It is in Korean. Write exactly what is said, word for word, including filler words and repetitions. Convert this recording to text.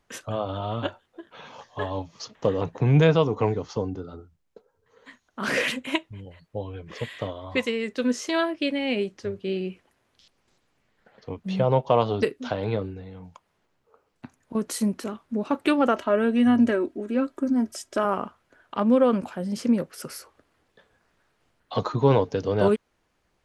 아, 아, 무섭다. 난 군대에서도 그런 게 없었는데 나는. 아, 그래? 어, 어, 야, 무섭다. 그지, 좀 심하긴 해, 이쪽이. 저 음. 피아노 깔아서 네. 다행이었네요. 어, 진짜. 뭐 학교마다 다르긴 음. 한데, 우리 학교는 진짜 아무런 관심이 없었어. 아, 그건 어때? 너네 학, 너희,